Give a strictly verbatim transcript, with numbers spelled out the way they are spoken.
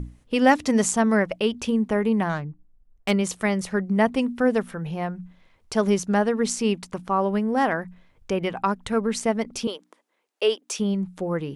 He left in the summer of eighteen thirty-nine, and his friends heard nothing further from him till his mother received the following letter dated October seventeenth, eighteen forty.